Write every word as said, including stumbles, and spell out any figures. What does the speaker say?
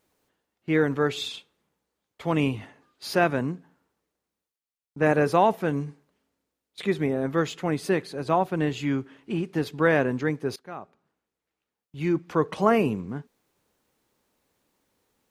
here in verse twenty-seven, that as often, excuse me, in verse twenty-six, as often as you eat this bread and drink this cup, you proclaim